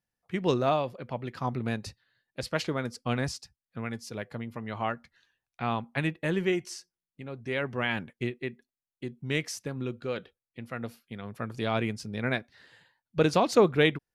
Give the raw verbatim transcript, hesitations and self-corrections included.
People love a public compliment, especially when it's earnest and when it's like coming from your heart. Um, and it elevates, you know, their brand. It, it, it makes them look good in front of, you know, in front of the audience and the internet. But it's also a great